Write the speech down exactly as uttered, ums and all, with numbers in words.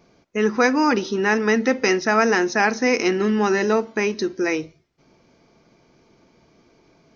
El juego originalmente pensaba lanzarse en un modelo pay to play.